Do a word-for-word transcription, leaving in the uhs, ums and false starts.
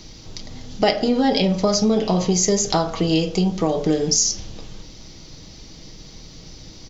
But even enforcement officers are creating problems.